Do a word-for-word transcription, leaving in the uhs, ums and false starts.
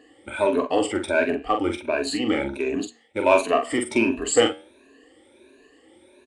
Helge Ostertag and published by Z-Man Games, it lost about fifteen percent.